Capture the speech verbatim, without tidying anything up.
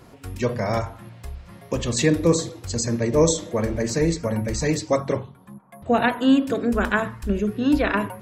Yoka. ochocientos sesenta y dos, cuarenta y seis, cuarenta y seis, cuatro. Kua'i tu'un va'a, nuyuji ya'a.